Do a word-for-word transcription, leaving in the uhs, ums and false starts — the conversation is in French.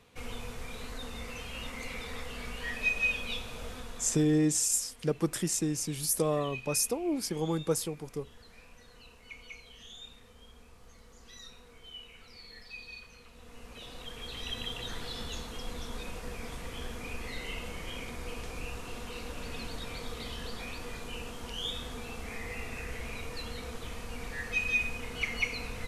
C'est la poterie, c'est c'est juste un passe-temps ou c'est vraiment une passion pour toi?